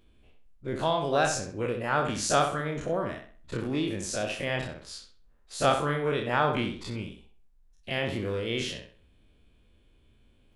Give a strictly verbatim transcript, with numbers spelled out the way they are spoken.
The convalescent would it now be suffering and torment to believe in such phantoms? Suffering would it now be to me, and humiliation.